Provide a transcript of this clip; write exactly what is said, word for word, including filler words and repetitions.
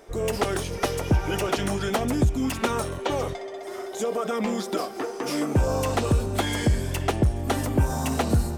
Не почему же нам не скучно? Все потому что мы молоды.